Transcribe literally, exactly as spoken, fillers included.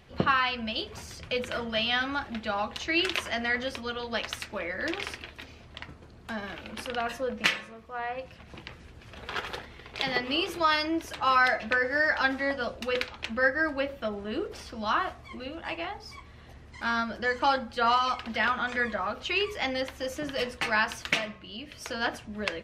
pie mate. It's a lamb dog treats, and they're just little like squares. Um, so that's what these look like. And then these ones are burger under the with burger with the loot lot loot, I guess. Um, they're called dog, Down Under dog treats, and this this is it's grass-fed beef, so that's really